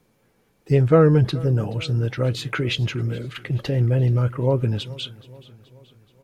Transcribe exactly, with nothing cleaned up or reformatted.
The environment of the nose and the dried secretions removed contain many microorganisms.